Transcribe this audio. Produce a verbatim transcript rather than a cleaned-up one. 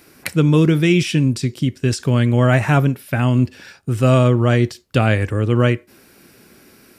the motivation to keep this going, or I haven't found the right diet or the right